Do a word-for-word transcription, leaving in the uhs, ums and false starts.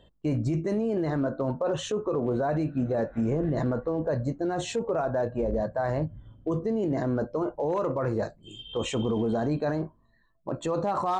कि जितनी नेमतों पर शुक्रगुजारी की जाती है, नेमतों का जितना शुक्र अदा किया जाता है उतनी नेमतों और बढ़ जाती है, तो शुक्रगुजारी करें। और चौथा ख्वाब